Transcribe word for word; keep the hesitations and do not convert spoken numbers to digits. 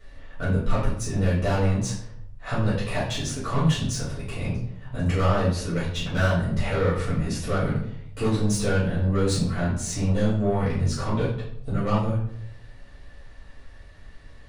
and the puppets in their dalliance, Hamlet catches the conscience of the king and drives the wretched man in terror from his throne. Guildenstern and Rosencrantz see no more in his conduct than a rather